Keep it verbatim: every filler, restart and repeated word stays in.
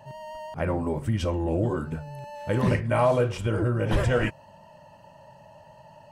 I don't know if he's a lord. I don't acknowledge their hereditary